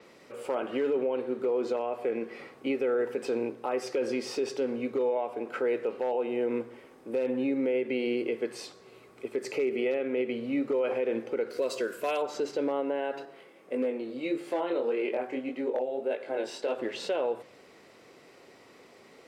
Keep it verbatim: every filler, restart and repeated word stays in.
front. You're the one who goes off and either if it's an iSCSI system, you go off and create the volume. Then you maybe, if it's if it's K V M, maybe you go ahead and put a clustered file system on that. And then you finally, after you do all of that kind of stuff yourself,